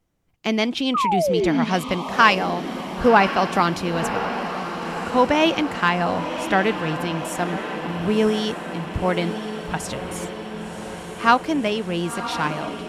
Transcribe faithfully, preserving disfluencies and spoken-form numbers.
And then she introduced me to her husband, Kyle, who I felt drawn to as well. Kobe and Kyle started raising some really important questions. How can they raise a child